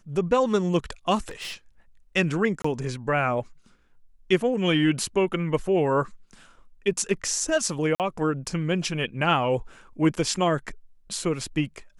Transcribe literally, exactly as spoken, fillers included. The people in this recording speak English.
The bellman looked uffish, and wrinkled his brow. "If only you'd spoken before. It's excessively awkward to mention it now, with the snark, so to speak,